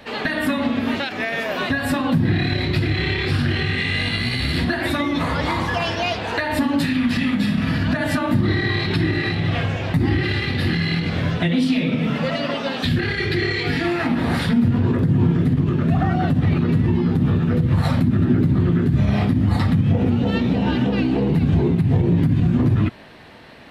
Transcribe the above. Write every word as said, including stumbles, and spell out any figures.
That song. That song. That song. That song. That song. Initiate.